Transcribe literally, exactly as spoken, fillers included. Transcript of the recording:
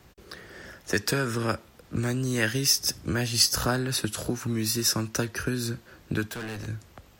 Cette œuvre maniériste magistrale se trouve au musée Santa Cruz de Tolède.